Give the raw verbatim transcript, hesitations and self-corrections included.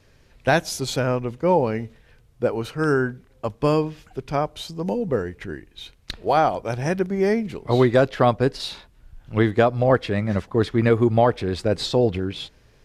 That's the sound of going that was heard above the tops of the mulberry trees. Wow, that had to be angels. Oh, we got trumpets. We've got marching, and of course we know who marches. That's soldiers.